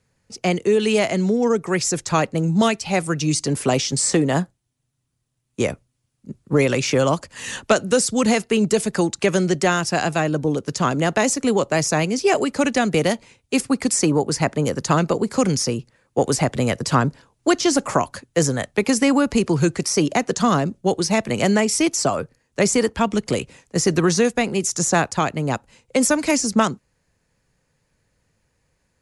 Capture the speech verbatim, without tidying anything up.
An earlier and more aggressive tightening might have reduced inflation sooner. Yeah, really, Sherlock. But this would have been difficult given the data available at the time. Now, basically what they're saying is, yeah, we could have done better if we could see what was happening at the time, but we couldn't see what was happening at the time, which is a crock, isn't it? Because there were people who could see at the time what was happening, and they said so. They said it publicly. They said the Reserve Bank needs to start tightening up, in some cases months.